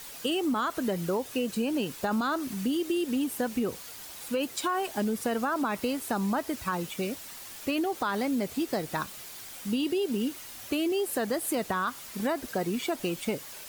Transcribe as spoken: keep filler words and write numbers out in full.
એ માપદંડો કે જેને તમામ બીબીબી સભ્યો સ્વેચ્છાએ અનુસરવા માટે સંમત થાય છે તેનું પાલન નથી કરતા, બીબીબી તેની સદસ્યતા રદ કરી શકે છે.